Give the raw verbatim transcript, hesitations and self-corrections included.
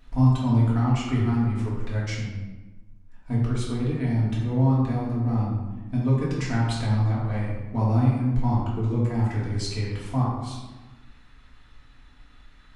Aunt only crouched behind me for protection. I persuaded Anne to go on down the run and look at the traps down that way, while I and Pont would look after the escaped fox.